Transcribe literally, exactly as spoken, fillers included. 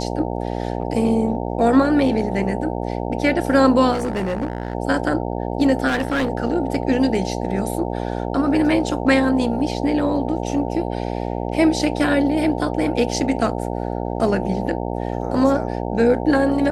içtim. Ee, orman meyveli denedim. Bir kere de frambuazlı denedim. Zaten yine tarif aynı kalıyor. Bir tek ürünü değiştiriyorsun. Ama benim en çok beğendiğim vişneli oldu. Çünkü hem şekerli hem tatlı hem ekşi bir tat alabildim. Ama böğürtlenli ve